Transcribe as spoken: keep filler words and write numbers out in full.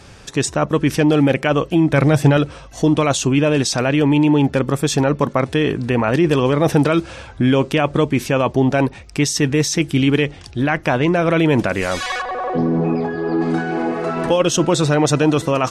que está propiciando el mercado internacional junto a la subida del salario mínimo interprofesional por parte de Madrid. El Gobierno central lo que ha propiciado, apuntan, que se desequilibre la cadena agroalimentaria. Por supuesto, estaremos atentos toda la